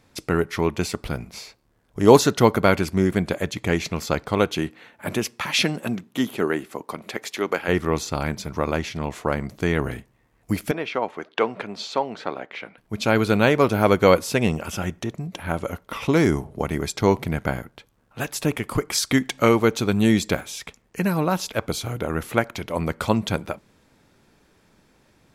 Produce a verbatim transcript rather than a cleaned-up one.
spiritual disciplines. We also talk about his move into educational psychology and his passion and geekery for contextual behavioural science and relational frame theory. We finish off with Duncan's song selection, which I was unable to have a go at singing as I didn't have a clue what he was talking about. Let's take a quick scoot over to the news desk. In our last episode, I reflected on the content that